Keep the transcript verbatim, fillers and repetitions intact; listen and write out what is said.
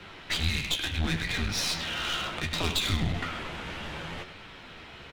Pete, anyway, because they plateaued.